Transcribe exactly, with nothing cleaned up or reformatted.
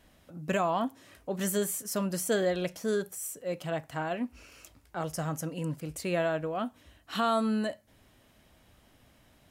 bra. Och precis som du säger, Lakeiths karaktär, alltså han som infiltrerar då, han